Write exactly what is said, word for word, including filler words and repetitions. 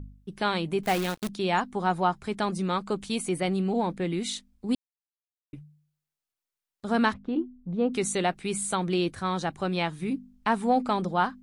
fabricant et détaillant Ikea pour avoir prétendument copié ses animaux en peluche, oui. Remarquez, bien que cela puisse sembler étrange à première vue, avouons qu'en droit,